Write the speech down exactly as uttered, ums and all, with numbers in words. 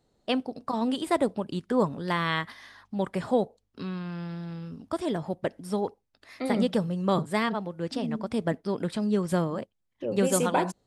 Em cũng có nghĩ ra được một ý tưởng là một cái hộp, ừm, có thể là hộp bận rộn, dạng như Ừ. kiểu mình mở ra và một đứa trẻ nó có Ừ. thể bận rộn được trong nhiều giờ ấy, Kiểu nhiều giờ hoặc là busy box.